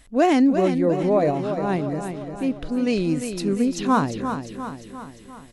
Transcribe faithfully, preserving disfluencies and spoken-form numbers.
When will your Royal Highness be pleased to retire?